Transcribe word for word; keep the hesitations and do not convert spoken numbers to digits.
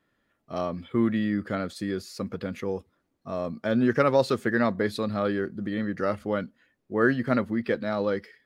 Um, who do you kind of see as some potential? Um, and you're kind of also figuring out based on how your the beginning of your draft went, where are you kind of weak at now? Like